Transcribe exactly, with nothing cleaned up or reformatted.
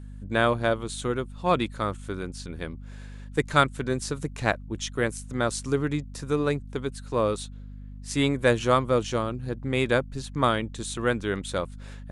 now have a sort of haughty confidence in him, the confidence of the cat which grants the mouse liberty to the length of its claws. Seeing that Jean Valjean had made up his mind to surrender himself,